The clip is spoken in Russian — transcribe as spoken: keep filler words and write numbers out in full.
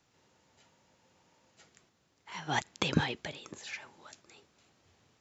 вот ты мой принц животный.